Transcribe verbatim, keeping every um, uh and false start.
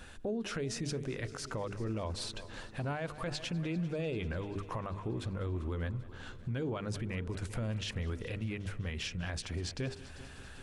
All traces of the ex-god were lost, and I have questioned in vain old chronicles and old women. No one has been able to furnish me with any information as to his death.